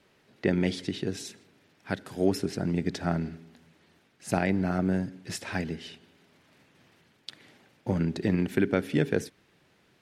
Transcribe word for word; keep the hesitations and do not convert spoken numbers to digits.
der mächtig ist, hat Großes an mir getan. Sein Name ist heilig. Und in Philipper vier, Vers